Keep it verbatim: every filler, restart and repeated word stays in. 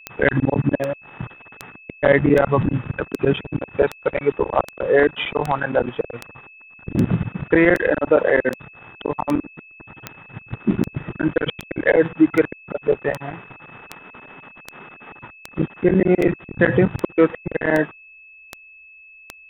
Add mode में ID आप अपनी एप्लीकेशन में प्रेस करेंगे तो आपका एड शो होने लग जाएगा। क्रिएट अनदर एड, तो हम इंटरेस्टिंग एड्स भी क्रिएट कर देते हैं। इसके लिए सेटिंग्स को जो थी एड